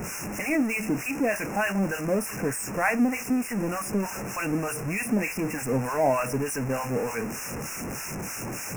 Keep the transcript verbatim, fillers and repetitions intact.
And here's the issue. P P Is are probably one of the most prescribed medications and also one of the most used medications overall, as it is available over